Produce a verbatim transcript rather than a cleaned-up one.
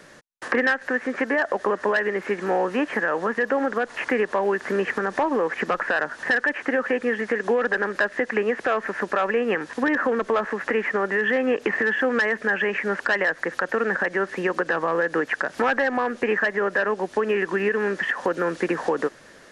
тринадцатого сентября около половины седьмого вечера возле дома двадцать четыре по улице Мичмана Павлова в Чебоксарах сорокачетырёхлетний житель города на мотоцикле не справился с управлением, выехал на полосу встречного движения и совершил наезд на женщину с коляской, в которой находилась ее годовалая дочка. Молодая мама переходила дорогу по нерегулируемому пешеходному переходу.